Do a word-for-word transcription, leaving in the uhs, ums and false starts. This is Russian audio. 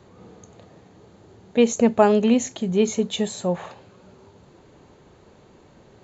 песня по английски десять часов